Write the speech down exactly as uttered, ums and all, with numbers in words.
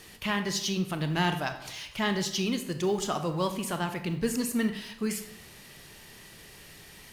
Candice Jean van der Merwe. Candice Jean is the daughter of a wealthy South African businessman who is